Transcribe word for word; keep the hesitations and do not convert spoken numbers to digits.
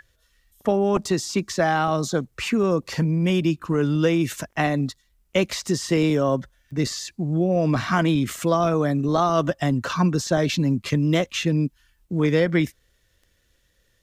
four to six hours of pure comedic relief and ecstasy of this warm honey flow and love and conversation and connection with everything.